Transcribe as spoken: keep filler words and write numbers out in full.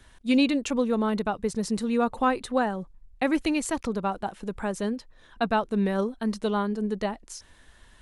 You needn't trouble your mind about business until you are quite well. Everything is settled about that for the present, about the mill and the land and the debts.